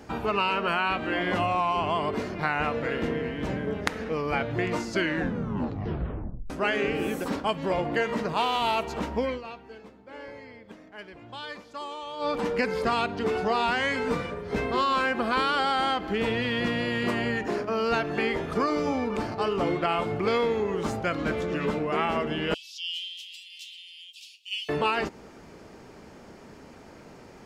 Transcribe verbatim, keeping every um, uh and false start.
But I'm happy, oh, happy. Let me see. Afraid of broken hearts who loved in vain. And if my soul can start to crying, I'm happy. Let me croon a low-down blues that lifts you out of your my